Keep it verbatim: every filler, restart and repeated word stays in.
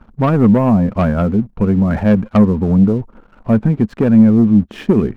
By the by, I added, putting my head out of the window, I think it's getting a little chilly.